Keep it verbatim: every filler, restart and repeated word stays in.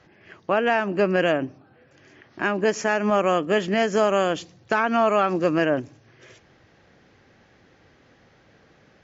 ولا ام قمرن ام قسر مرا قش نزارش تعنارو ام قمرن